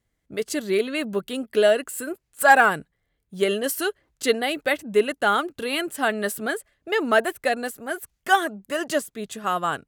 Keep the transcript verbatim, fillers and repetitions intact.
مےٚ چھ railway booking clerk سٕنٛز ژران ییٚلہ نہٕ سہ چنئی پیٹھٕ دلہ تام ٹرٛین ژھانڈنس منٛز مےٚ مدد کرنس منٛز کانٛہہ دلچسپی چھ ہاوان۔